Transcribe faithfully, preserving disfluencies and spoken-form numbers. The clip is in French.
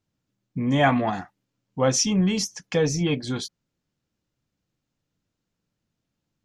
Néanmoins, voici une liste quasi-exhaustive.